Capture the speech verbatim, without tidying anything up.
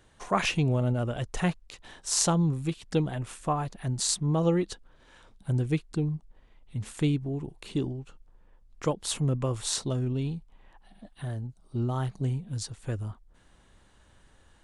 crushing one another, attack some victim and fight and smother it, and the victim, enfeebled or killed, drops from above slowly and lightly as a feather.